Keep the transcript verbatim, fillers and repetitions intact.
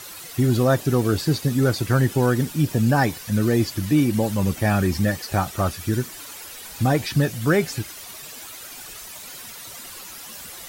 He was elected over Assistant U S Attorney for Oregon Ethan Knight in the race to be Multnomah County's next top prosecutor. Mike Schmidt breaks